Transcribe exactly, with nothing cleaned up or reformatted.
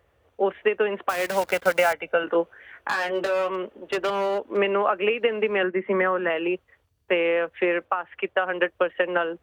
ਉਸ ਦੇ ਤੋਂ ਇੰਸਪਾਇਰਡ ਹੋ ਕੇ ਤੁਹਾਡੇ ਆਰਟੀਕਲ ਤੋਂ। ਐਂਡ ਜਦੋਂ ਮੈਨੂੰ ਅਗਲੇ ਹੀ ਦਿਨ ਦੀ ਮਿਲਦੀ ਸੀ ਮੈਂ ਉਹ ਲੈ ਲਈ ਅਤੇ ਫਿਰ ਪਾਸ ਕੀਤਾ ਹੰਡਰਡ ਪਰਸੈਂਟ ਨਾਲ।